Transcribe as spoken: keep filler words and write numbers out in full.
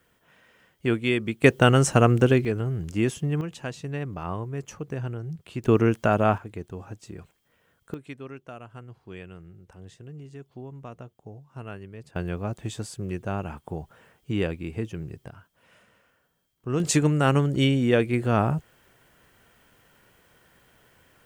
여기에 믿겠다는 사람들에게는 예수님을 자신의 마음에 초대하는 기도를 따라 하게도 하지요. 그 기도를 따라 한 후에는 당신은 이제 구원받았고 하나님의 자녀가 되셨습니다 라고 이야기해 줍니다. 물론 지금 나눈 이 이야기가